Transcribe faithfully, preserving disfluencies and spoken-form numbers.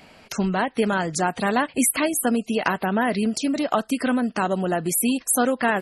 थुम्बा तेमाल जात्राला स्थायी समिति आतामा रिमठिमरी अतिक्रमण ताबमुला बिसी सरोकार